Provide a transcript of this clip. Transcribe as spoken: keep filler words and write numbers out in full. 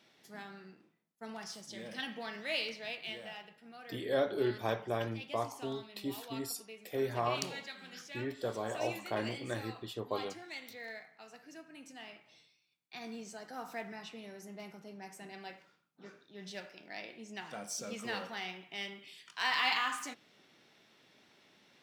from from Westchester, yeah. kind of born and raised, right? And yeah. uh, the promoter. Die Erdölpipeline Baku-Tiflis-Ceyhan spielt dabei auch keine unerhebliche Rolle. And he's like, oh, Fred Mascherino is in Bangkok Mex, and I'm like, you're, you're joking, right? He's not. That's so He's cool. not playing. And I, I asked him.